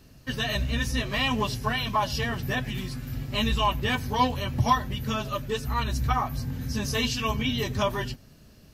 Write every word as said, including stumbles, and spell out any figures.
That an innocent man was framed by sheriff's deputies and is on death row in part because of dishonest cops. Sensational media coverage